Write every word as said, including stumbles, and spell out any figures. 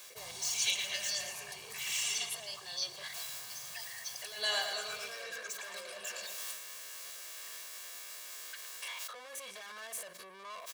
¿Cómo se llama Saturno